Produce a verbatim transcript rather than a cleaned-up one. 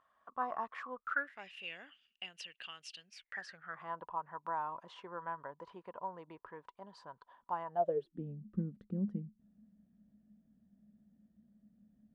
"By actual proof, I fear," answered Constance, pressing her hand upon her brow as she remembered that he could only be proved innocent by another's being proved guilty.